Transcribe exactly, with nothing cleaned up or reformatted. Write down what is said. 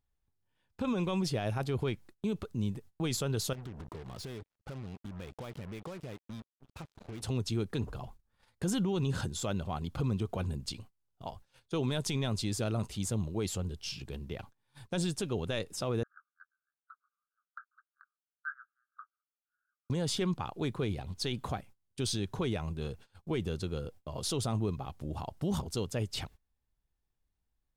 喷门关不起来，它就会因为你的胃酸的酸度不够嘛，所以喷门一被关起来，被关起来，它回冲的机会更高。可是如果你很酸的话，你喷门就关很紧哦。所以我们要尽量其实是要让提升我们胃酸的质跟量。但是这个我再稍微再，我们要先把胃溃疡这一块，就是溃疡的胃的这个、哦、受伤部分把它补好，补好之后再抢。